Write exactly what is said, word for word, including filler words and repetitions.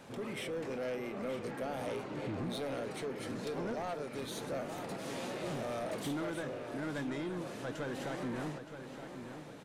Pretty sure that I know the guy mm-hmm. who's in our church who did a lot of this stuff. Uh, Do you remember that? Remember that name? If I try to track him down. If I try to track him down.